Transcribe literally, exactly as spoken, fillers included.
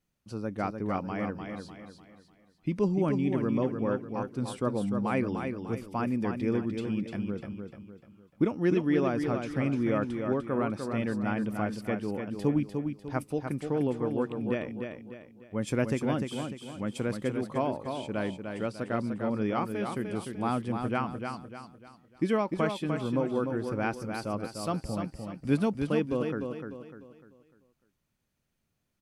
as I got throughout my interviews. People who are new to remote work often struggle mightily with finding their daily routine and rhythm. We don't really realize how trained we are to work around a standard nine to five schedule until we have full control over a working day. When should I take lunch? When should I schedule calls? Should I dress like I'm going to the office or just lounge in pajamas? These are all questions remote workers have asked themselves at some point. There's no playbook or